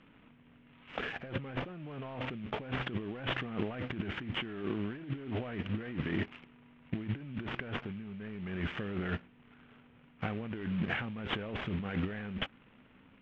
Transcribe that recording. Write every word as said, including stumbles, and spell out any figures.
As my son went off in quest of a restaurant likely to feature really good white gravy, we didn't discuss the new name any further. I wondered how much else of my grand